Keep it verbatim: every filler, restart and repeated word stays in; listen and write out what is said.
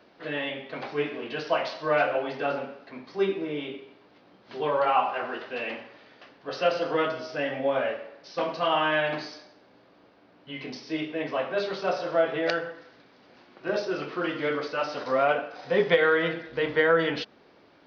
everything completely, just like spread always doesn't completely blur out everything. Recessive red's the same way. Sometimes you can see things like this recessive red here. This is a pretty good recessive red. They vary. They vary in